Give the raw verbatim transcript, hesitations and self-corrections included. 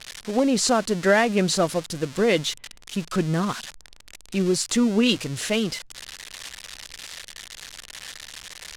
but when he sought to drag himself up to the bridge, he could not. He was too weak and faint.